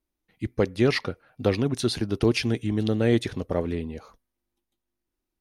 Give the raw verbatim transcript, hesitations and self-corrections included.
И поддержка должны быть сосредоточены именно на этих направлениях.